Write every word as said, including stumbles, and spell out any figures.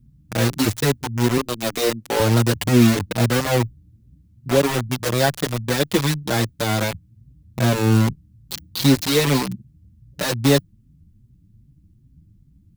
Uh, you said to be running again for another two years. I don't know what will be the reaction of the activists like uh, um, Q T N, uh,